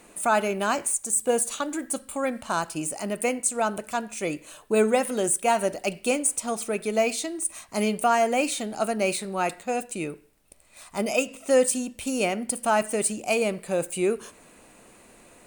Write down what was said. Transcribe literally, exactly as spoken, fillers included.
Friday nights dispersed hundreds of Purim parties and events around the country where revellers gathered against health regulations and in violation of a nationwide curfew. An eight thirty p.m. to five thirty a.m. curfew